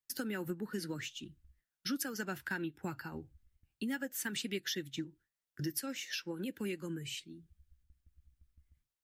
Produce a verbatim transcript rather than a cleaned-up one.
Często miał wybuchy złości. Rzucał zabawkami, płakał. I nawet sam siebie krzywdził, gdy coś szło nie po jego myśli.